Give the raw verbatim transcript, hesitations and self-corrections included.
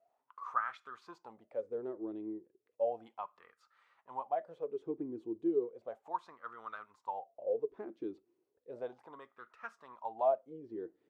crash their system because they're not running all the updates. And what Microsoft is hoping this will do is by forcing everyone to install all the patches, is that it's going to make their testing a lot easier.